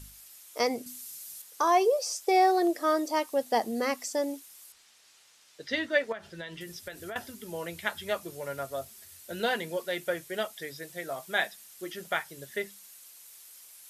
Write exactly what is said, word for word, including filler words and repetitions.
And are you still in contact with that Maxon? The two Great Western engines spent the rest of the morning catching up with one another and learning what they'd both been up to since they last met, which was back in the fifties.